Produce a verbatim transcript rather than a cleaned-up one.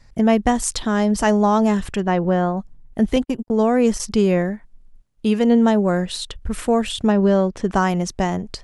In my best times I long after thy will, and think it glorious dear. Even in my worst, perforce my will to thine is bent.